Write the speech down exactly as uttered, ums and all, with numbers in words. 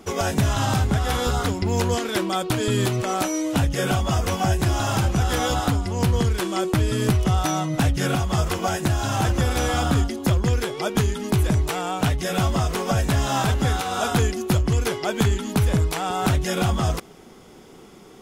Banyana tunulo rematita Akira maru banyana tunulo rematita Akira maru banyana Akira baby talore baby tena Akira maru banyana baby talore baby tena Akira maru